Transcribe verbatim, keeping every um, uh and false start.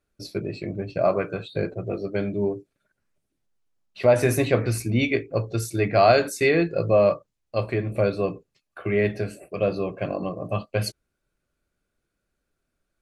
das für dich irgendwelche Arbeit erstellt hat. Also wenn du, ich weiß jetzt nicht, ob das leg, ob das legal zählt, aber auf jeden Fall so creative oder so, keine Ahnung, einfach best